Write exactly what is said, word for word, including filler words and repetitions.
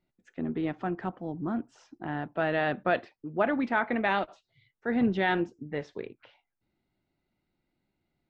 it's going to be a fun couple of months. Uh, but, uh, but what are we talking about for Hidden Gems this week?